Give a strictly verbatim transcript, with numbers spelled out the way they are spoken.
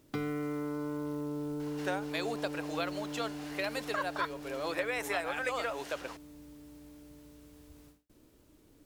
Me gusta prejugar mucho. Generalmente no la pego, pero me gusta. Te voy a decir algo, no le quiero... Me gusta prejugar.